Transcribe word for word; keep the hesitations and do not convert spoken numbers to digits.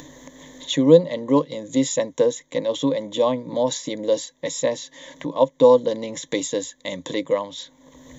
Children enrolled in these centres can also enjoy more seamless access to outdoor learning spaces and playgrounds.